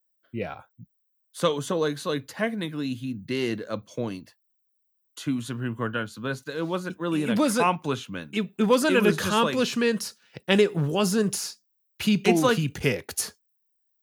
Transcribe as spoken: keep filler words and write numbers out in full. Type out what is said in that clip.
Yeah. So, so like, so like, technically, he did appoint two Supreme Court judges, but it wasn't really an it wasn't, accomplishment. It, it wasn't it an was accomplishment, like, and it wasn't people like, he picked.